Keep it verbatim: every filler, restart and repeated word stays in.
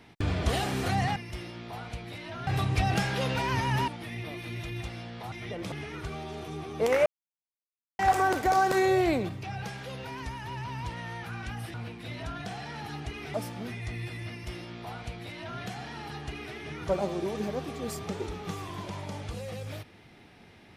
Eh, Malkani! बड़ा गुरूर है ना तुझे इस पे।